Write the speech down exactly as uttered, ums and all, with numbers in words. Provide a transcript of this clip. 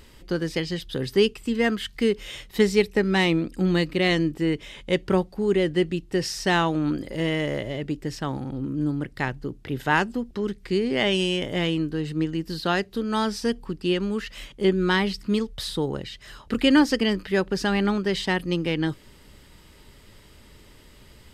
Todas estas pessoas. Daí que tivemos que fazer também uma grande uh, procura de habitação, uh, habitação no mercado privado, porque em, em dois mil e dezoito nós acolhemos uh, mais de mil pessoas. Porque a nossa grande preocupação é não deixar ninguém na rua.